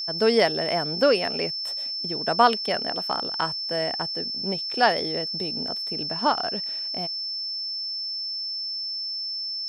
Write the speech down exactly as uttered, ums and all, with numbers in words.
då gäller ändå enligt jordabalken i alla fall att, att nycklar är ju ett byggnadstillbehör.